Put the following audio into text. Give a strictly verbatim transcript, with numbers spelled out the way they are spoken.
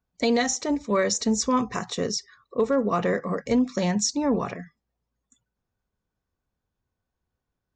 They nest in forest and swamp patches, over water or in plants near water.